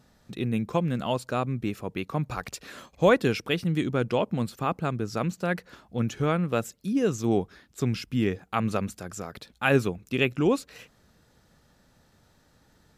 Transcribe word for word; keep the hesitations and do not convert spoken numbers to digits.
In den kommenden Ausgaben B V B Kompakt. Heute sprechen wir über Dortmunds Fahrplan bis Samstag und hören, was ihr so zum Spiel am Samstag sagt. Also, direkt los.